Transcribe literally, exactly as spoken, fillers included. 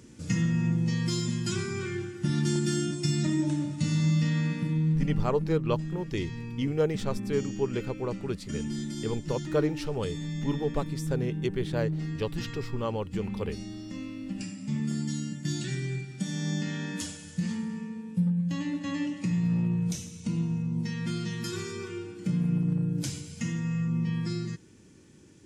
তিনি ভারতের লখনৌতে ইউনানি শাস্ত্রের উপর লেখাপড়া করেছিলেন এবং তৎকালীন সময়ে পূর্ব পাকিস্তানে এ পেশায় যথেষ্ট সুনাম অর্জন করেন।